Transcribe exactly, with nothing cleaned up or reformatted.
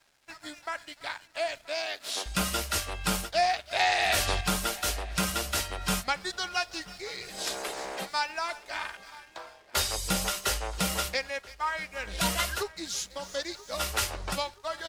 Manica, hey bitch, hey bitch, Manito Latikis, Malaca, el Spider, Lucas Bomberito, Mongoyo